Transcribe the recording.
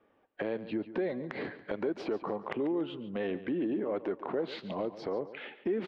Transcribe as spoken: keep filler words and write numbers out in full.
And you think, and that's your conclusion maybe, or the question also, if